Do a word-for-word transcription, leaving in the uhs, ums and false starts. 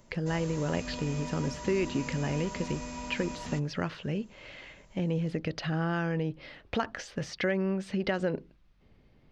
ukulele. Well, actually he's on his third ukulele because he treats things roughly, and he has a guitar and he plucks the strings. He doesn't